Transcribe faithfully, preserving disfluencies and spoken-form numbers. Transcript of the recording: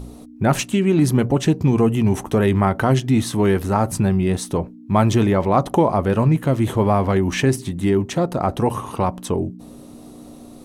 Navštívili sme početnú rodinu, v ktorej má každý svoje vzácne miesto. Manželia Vladko a Veronika vychovávajú šesť dievčat a troch chlapcov.